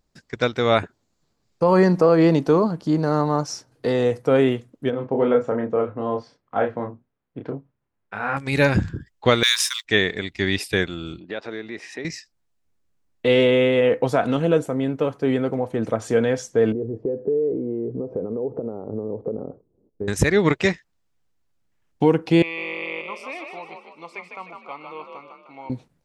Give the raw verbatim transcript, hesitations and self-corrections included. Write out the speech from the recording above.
¿Qué tal te va? Todo bien, todo bien. ¿Y tú? Aquí nada más. Eh, estoy viendo un poco el lanzamiento de los nuevos iPhone. ¿Y tú? Ah, mira, ¿cuál es el que el que viste? El... ¿Ya salió el dieciséis? Eh, o sea, no es el lanzamiento, estoy viendo como filtraciones del diecisiete y no sé, no me gusta nada, no me gusta nada. ¿En serio? ¿Por qué? Porque, no sé, como que no sé qué están buscando, están como